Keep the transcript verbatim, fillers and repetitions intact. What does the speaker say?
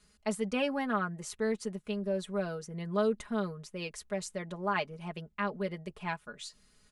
As the day went on, the spirits of the Fingoes rose, and in low tones they expressed their delight at having outwitted the Kaffirs.